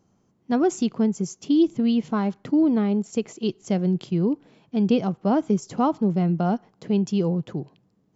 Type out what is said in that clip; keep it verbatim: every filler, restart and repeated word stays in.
number sequence is T Three five two nine six eight seven Q and date of birth is twelve November twenty O two